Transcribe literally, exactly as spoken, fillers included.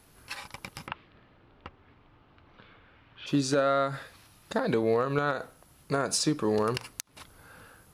She's uh kind of warm, not not super warm.